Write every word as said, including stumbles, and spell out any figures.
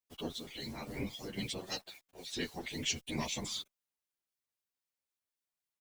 Өдөр зүйлийн арван хоёрын зургаад улсын хурлын гишүүдийн олонх